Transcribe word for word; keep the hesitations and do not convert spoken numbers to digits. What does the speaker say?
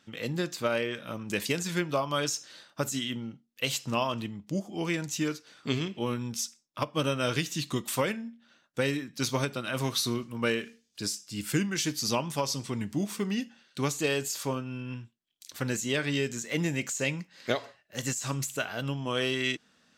endet, weil ähm, der Fernsehfilm damals hat sich eben echt nah an dem Buch orientiert mhm. und hat mir dann auch richtig gut gefallen, weil das war halt dann einfach so nochmal das, die filmische Zusammenfassung von dem Buch für mich. Du hast ja jetzt von von der Serie das Ende nicht gesehen. Ja. Das haben sie da auch nochmal